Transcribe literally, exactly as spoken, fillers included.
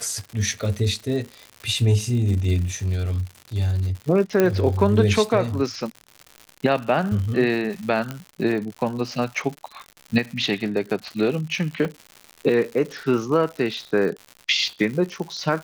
kısık düşük ateşte pişmesiydi diye düşünüyorum. Yani Evet evet o e, konuda çok güveçte. haklısın. Ya Hı ben hı. e, ben e, bu konuda sana çok net bir şekilde katılıyorum. Çünkü e, et hızlı ateşte piştiğinde çok sert